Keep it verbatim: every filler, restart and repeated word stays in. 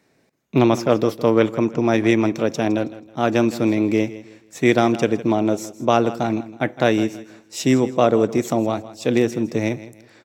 नमस्कार दोस्तों, welcome to my we Mantra channel. आज हम सुनेंगे श्री रामचरितमानस बालकांड अट्ठाईस शिव पार्वती संवाद। चलिए सुनते हैं।